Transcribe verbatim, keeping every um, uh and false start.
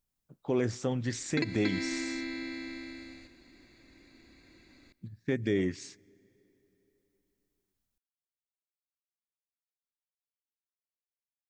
Coleção de C Ds. De C Ds.